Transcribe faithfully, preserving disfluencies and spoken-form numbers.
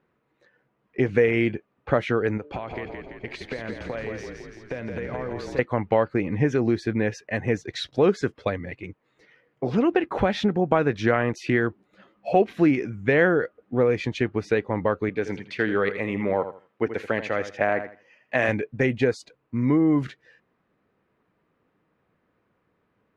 evade pressure in the pocket, expand plays, than they are with Saquon Barkley and his elusiveness and his explosive playmaking. A little bit questionable by the Giants here. Hopefully their relationship with Saquon Barkley doesn't deteriorate anymore with the franchise tag, and they just moved